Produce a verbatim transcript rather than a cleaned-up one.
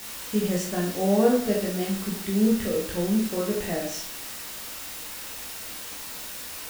He has done all that a man could do to atone for the past.